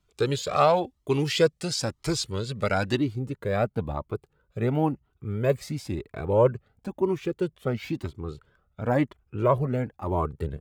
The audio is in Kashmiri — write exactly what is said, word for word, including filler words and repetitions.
تٔمِس آو کنۄہ شیتھ تہٕ ستَستتھَ منٛز برادری ہٕنٛدِ قیادتہٕ باپتھ ریمون میگسیسے ایوارڈ تہٕ کنۄہ شیتھ تہٕ ژُشیٖتھ منٛز رائٹ لاہولیہُڈ ایوارڈ دِنہٕ۔